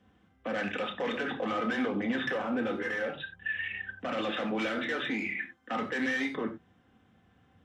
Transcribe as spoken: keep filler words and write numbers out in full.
para el transporte escolar de los niños que bajan de las veredas, para las ambulancias y parte médico